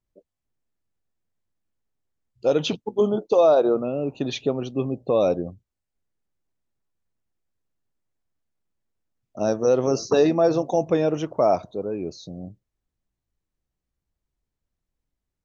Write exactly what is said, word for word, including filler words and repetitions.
Era tipo um dormitório, né? Aquele esquema de dormitório. Aí era você e mais um companheiro de quarto, era isso, né?